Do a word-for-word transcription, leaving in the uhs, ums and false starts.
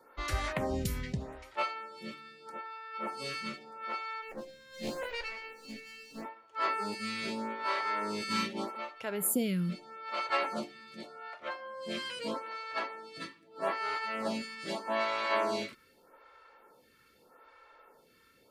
Cabeceo.